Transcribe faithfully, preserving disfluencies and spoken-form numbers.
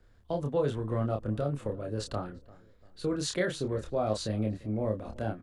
All the boys were grown up and done for by this time, so it is scarcely worthwhile saying anything more about them.